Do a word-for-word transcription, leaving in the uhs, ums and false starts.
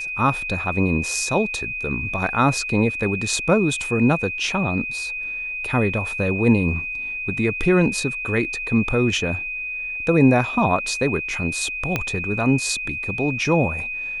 that, after having insulted them by asking if they were disposed for another chance, carried off their winning with the appearance of great composure, though in their hearts they were transported with unspeakable joy,